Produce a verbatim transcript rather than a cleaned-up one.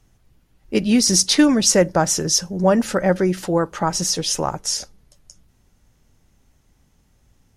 It uses two Merced buses, one for every four processor slots.